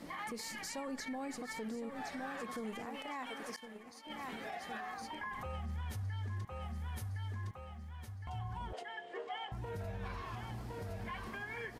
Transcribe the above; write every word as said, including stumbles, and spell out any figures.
Het is zoiets moois wat we doen. Ik wil het uitdragen. Het is zoiets moois.